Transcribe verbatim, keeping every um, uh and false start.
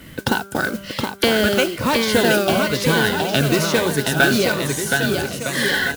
platform. platform. And, but they cut shows so, all the time, and this show is expensive. Yeah. It's expensive. Yeah.